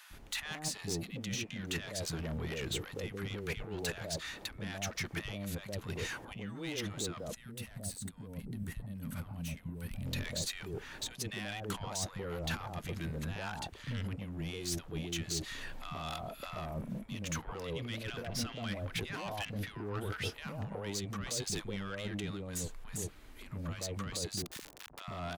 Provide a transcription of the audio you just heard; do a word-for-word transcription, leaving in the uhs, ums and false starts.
taxes in addition to your taxes on your wages, right? They pay a payroll tax to match what you're paying effectively. When your wage goes up, your taxes go up independent of how much you were paying in tax too. So it's an added cost layer on top of even that when you raise the wages uh, uh, mandatorily and you make it up in some way, which yeah, often fewer workers, yeah, raising prices, and we already are dealing with, with you know, rising prices. Uh,